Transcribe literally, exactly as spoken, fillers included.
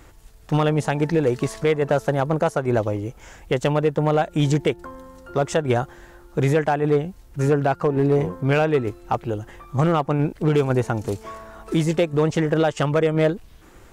तुम्हाला मी सांगितलेलं आहे की स्प्रे देत असताना आपण कसा दिला पाहिजे। याच्यामध्ये तुम्हाला इजीटेक लक्षात घ्या, रिझल्ट आलेले, रिझल्ट दाखवलेले, मिळालेले आपल्याला, म्हणून आपण व्हिडिओमध्ये सांगतोय। इजीटेक दोनशे लिटरला शंभर एम एल